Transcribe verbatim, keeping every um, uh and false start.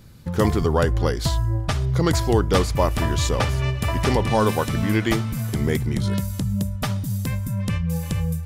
Come to the right place. Come explore Dubspot for yourself. Become a part of our community and make music.